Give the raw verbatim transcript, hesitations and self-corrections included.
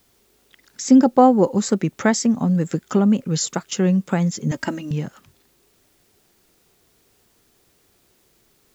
Singapore will also be pressing on with economic restructuring plans in the coming year